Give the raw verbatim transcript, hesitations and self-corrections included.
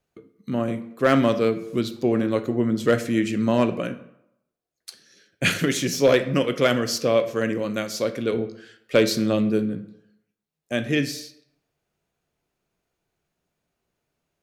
my grandmother was born in like a women's refuge in Marylebone, which is like not a glamorous start for anyone. That's like a little place in London. And, and his,